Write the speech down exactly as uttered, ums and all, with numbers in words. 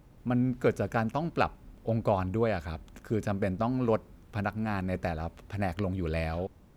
มันเกิดจากการต้องปรับองค์กรด้วยอะครับคือจำเป็นต้องลดพนักงานในแต่ละแผนกลงอยู่แล้ว